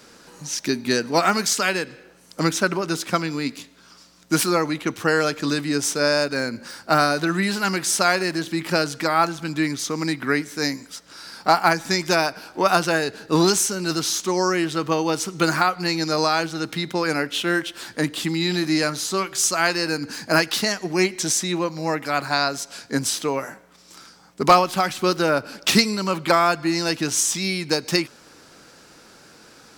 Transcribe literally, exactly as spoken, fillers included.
It's good, good. Well, I'm excited. I'm excited about this coming week. This is our week of prayer, like Olivia said, and uh, the reason I'm excited is because God has been doing so many great things. I think that as I listen to the stories about what's been happening in the lives of the people in our church and community, I'm so excited, and, and I can't wait to see what more God has in store. The Bible talks about the kingdom of God being like a seed that takes